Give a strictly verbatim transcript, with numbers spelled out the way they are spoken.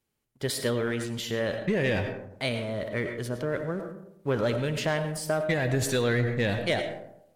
distilleries and shit. Yeah, yeah. And or is that the right word? With like moonshine and stuff? Yeah, distillery. Yeah. Yeah.